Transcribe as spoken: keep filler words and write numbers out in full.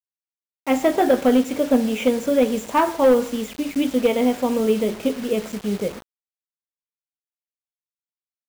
accepted the political conditions so that his tough policies, which we together have formulated, could be executed.